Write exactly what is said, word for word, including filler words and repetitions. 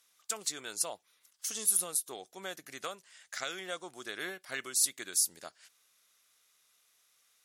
확정 지으면서 추신수 선수도 꿈에 그리던 가을 야구 무대를 밟을 수 있게 됐습니다.